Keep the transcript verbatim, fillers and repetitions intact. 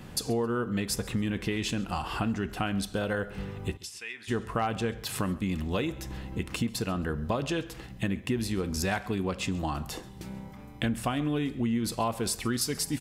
This order makes the communication a hundred times better. It saves your project from being late, it keeps it under budget, and it gives you exactly what you want. And finally, we use Office three sixty-five